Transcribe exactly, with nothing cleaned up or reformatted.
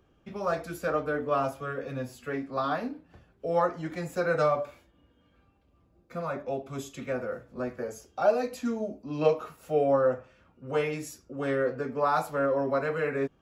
People like to set up their glassware in a straight line, or you can set it up kind of like all pushed together like this. I like to look for ways where the glassware or whatever it is